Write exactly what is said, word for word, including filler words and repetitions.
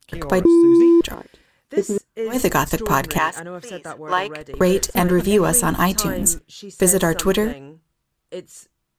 by Susie. This is the Gothic Podcast. I know I've said that word like, already, rate, and review us on iTunes. Visit our Twitter. It's